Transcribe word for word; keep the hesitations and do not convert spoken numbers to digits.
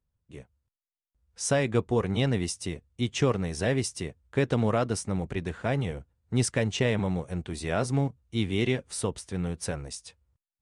Сайга-пор ненависти и черной зависти к этому радостному придыханию, нескончаемому энтузиазму и вере в собственную ценность.